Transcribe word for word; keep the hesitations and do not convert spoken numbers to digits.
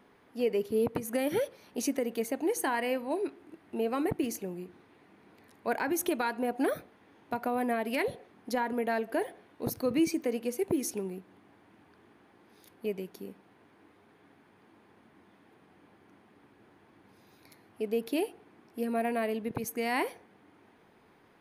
ये देखिए ये पिस गए हैं। इसी तरीके से अपने सारे वो मेवा मैं पीस लूँगी। और अब इसके बाद मैं अपना पका हुआ नारियल जार में डालकर उसको भी इसी तरीके से पीस लूँगी। ये देखिए ये देखिए ये हमारा नारियल भी पिस गया है।